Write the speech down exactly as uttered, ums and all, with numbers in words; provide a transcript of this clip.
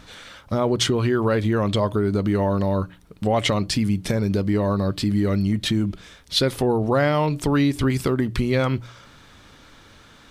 uh, which you'll hear right here on Talk Radio W R N R. Watch on T V ten and W R N R T V on YouTube. Set for around three, three thirty p.m.